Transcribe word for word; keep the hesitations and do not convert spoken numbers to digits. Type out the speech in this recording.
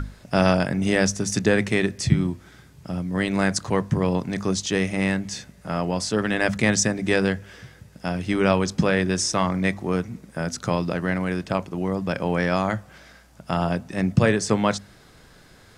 uh, and he asked us to dedicate it to uh, Marine Lance Corporal Nicholas J. Hand. Uh, while serving in Afghanistan together, uh, he would always play this song, Nick would. Uh, it's called I Ran Away to the Top of the World by O A R, uh, and played it so much